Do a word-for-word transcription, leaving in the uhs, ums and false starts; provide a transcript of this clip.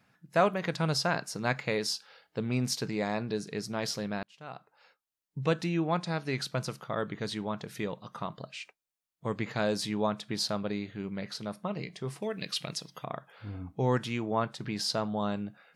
that would make a ton of sense. In that case, the means to the end is, is nicely matched up. But do you want to have the expensive car because you want to feel accomplished? Or because you want to be somebody who makes enough money to afford an expensive car? Mm. Or do you want to be someone